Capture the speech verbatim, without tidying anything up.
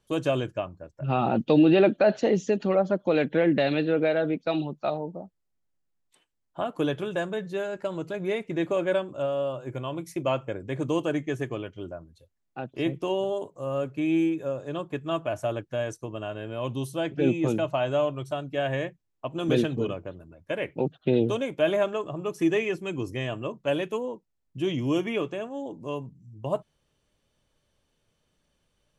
स्वचालित काम करता है। हाँ, तो मुझे लगता है अच्छा इससे थोड़ा सा कोलेटरल डैमेज वगैरह भी कम होता होगा। हाँ, कोलेटरल डैमेज का मतलब ये है कि देखो, अगर हम इकोनॉमिक्स की बात करें, देखो दो तरीके से कोलेटरल डैमेज है। अच्छा एक तो अच्छा। अ, कि यू नो कितना पैसा लगता है इसको बनाने में, और दूसरा कि बिल्कुल। इसका फायदा और नुकसान क्या है अपना मिशन बिल्कुल। पूरा करने में। करेक्ट। ओके। तो नहीं, पहले हम लोग हम लोग सीधे ही इसमें घुस गए हैं। हम लोग पहले तो जो यूएवी होते हैं वो अ, बहुत